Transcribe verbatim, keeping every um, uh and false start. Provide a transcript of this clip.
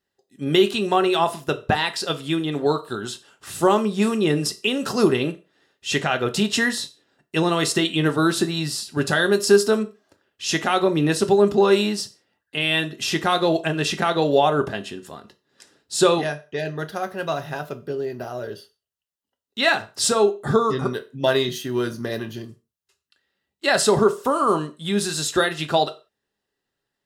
making money off of the backs of union workers from unions, including Chicago teachers, Illinois State University's retirement system, Chicago municipal employees, and Chicago and the Chicago Water Pension Fund. So yeah, Dan, we're talking about half a billion dollars. Yeah. So her, in her money she was managing. Yeah. So her firm uses a strategy called